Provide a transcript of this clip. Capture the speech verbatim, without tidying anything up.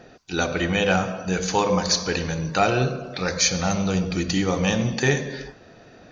La primera, de forma experimental, reaccionando intuitivamente